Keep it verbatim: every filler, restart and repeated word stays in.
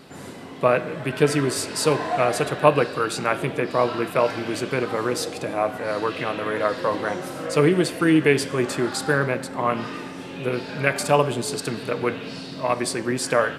But because he was so uh, such a public person, I think they probably felt he was a bit of a risk to have uh, working on the radar program. So he was free basically to experiment on the next television system that would obviously restart.